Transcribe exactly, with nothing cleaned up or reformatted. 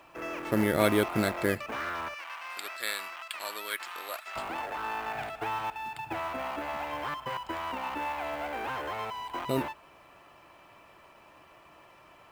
from your audio connector to the pin all the way to the left. Um,